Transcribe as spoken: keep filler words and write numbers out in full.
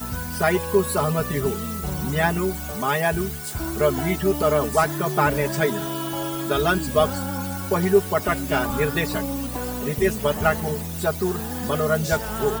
साइदको सहमति हो, न्यानो, मायालु र मिठो तर वाक्क पार्ने छैन। द लन्च बक्स पहिलो पटकका निर्देशक रितेश बत्राको चतुर मनोरञ्जक हो।